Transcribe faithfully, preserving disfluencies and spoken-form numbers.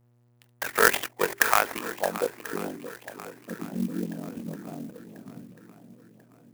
The first was Cosmo and the